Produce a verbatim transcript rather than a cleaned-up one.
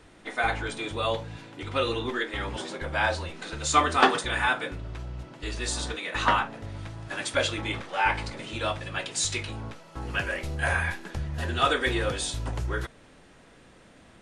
Manufacturers do as well. You can put a little lubricant here, almost like a Vaseline, because in the summertime what's going to happen is this is going to get hot, and especially being black, it's going to heat up and it might get sticky. You might be like, ah. And in other videos, we're